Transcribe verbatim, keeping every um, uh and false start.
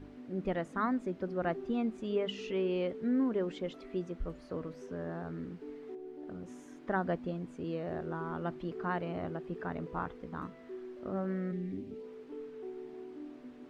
interesant, să-i toți vor atenție și nu reușește fizic profesorul să, să tragă atenție la, la, fiecare, la fiecare în parte, da. Um,